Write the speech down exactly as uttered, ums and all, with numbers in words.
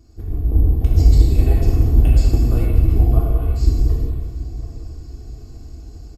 Seems to be an excellent, excellent play for fullback race.